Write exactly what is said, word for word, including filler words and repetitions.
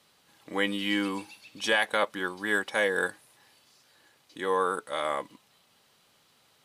when you jack up your rear tire, your um,